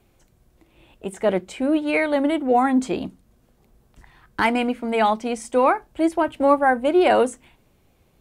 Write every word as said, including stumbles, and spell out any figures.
It's got a two-year limited warranty. I'm Amy from the Altius store. Please watch more of our videos